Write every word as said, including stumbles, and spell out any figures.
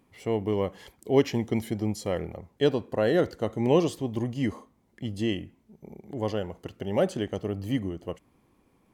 Все было очень конфиденциально. Этот проект, как и множество других идей уважаемых предпринимателей, которые двигают вообще